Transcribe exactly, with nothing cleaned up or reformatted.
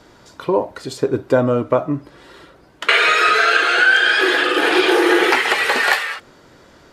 clock. Just hit the demo button.